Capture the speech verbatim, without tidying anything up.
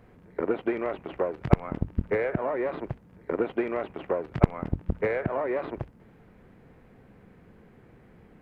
Uh, this is Dean Rasmus, President. Yeah, hello, yes. Uh, this is Dean Rasmus, President. Yeah, hello, yes.